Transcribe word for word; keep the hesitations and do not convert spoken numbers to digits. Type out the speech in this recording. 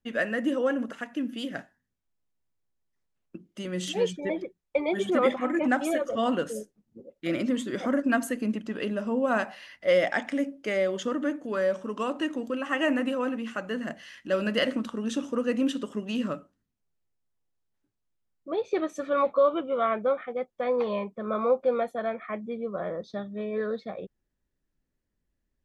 بيبقى النادي هو اللي متحكم فيها. انت مش مش ماشي، بتبقي النادي النادي مش بيبقى بتبقي حرة متحكم فيها نفسك بس. خالص. يعني انت مش بتبقي حرة نفسك، انت بتبقي اللي هو آه، اكلك آه، وشربك وخروجاتك وكل حاجة النادي هو اللي بيحددها. لو النادي قالك ما تخرجيش الخروجة دي مش هتخرجيها. ماشي، بس في المقابل بيبقى عندهم حاجات تانية. يعني طب ما ممكن مثلا حد بيبقى شغال وشقي